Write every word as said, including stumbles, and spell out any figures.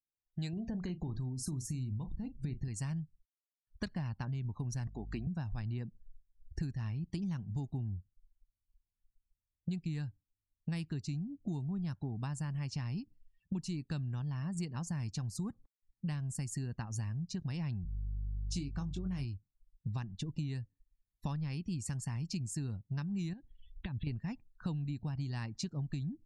Những thân cây cổ thụ xù xì mốc thếch về thời gian. Tất cả tạo nên một không gian cổ kính và hoài niệm, thư thái tĩnh lặng vô cùng. Nhưng kìa, ngay cửa chính của ngôi nhà cổ ba gian hai trái, một chị cầm nón lá diện áo dài trong suốt đang say sưa tạo dáng trước máy ảnh. Chị cong chỗ này, vặn chỗ kia, phó nháy thì sang sái chỉnh sửa, ngắm nghía, cảm phiền khách không đi qua đi lại trước ống kính.